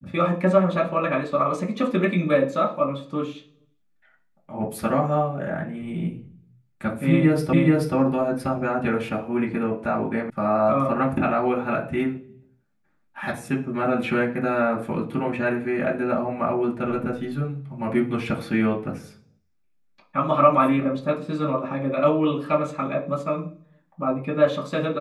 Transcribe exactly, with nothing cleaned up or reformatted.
في واحد كذا واحد مش عارف اقول لك عليه صراحه، بس اكيد شفت بريكنج باد صح ولا ما شفتوش؟ هو بصراحة يعني كان في يا ايه. اسطى في يا اسطى برضه واحد صاحبي قعد يرشحهولي كده وبتاع وجامد، اه. فاتفرجت على أول حلقتين. حسيت بملل شوية كده، فقلت له مش عارف ايه، قال لي لا هم أول ثلاثة سيزون هم بيبنوا الشخصيات بس. يا عم حرام عليه، ده مش تلاتة سيزون ولا حاجه، ده اول خمس حلقات مثلا. بعد كده الشخصيه تبدا